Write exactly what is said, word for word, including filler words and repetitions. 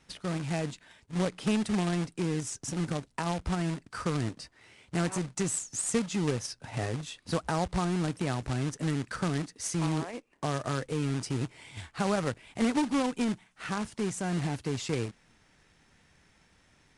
growing hedge. What came to mind is something called alpine currant. Now, it's a deciduous hedge, so alpine like the alpines, and then currant, C U R R A N T. However, and it will grow in half-day sun, half-day shade.